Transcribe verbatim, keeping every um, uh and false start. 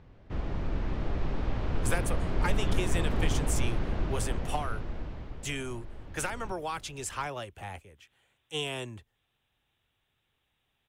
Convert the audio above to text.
That's what, I think his inefficiency was in part due, because I remember watching his highlight package, and